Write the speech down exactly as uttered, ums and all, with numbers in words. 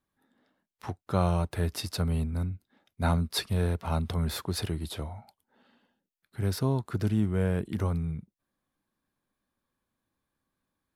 북가 대치점에 있는 남측의 반통일 수구 세력이죠. 그래서 그들이 왜 이런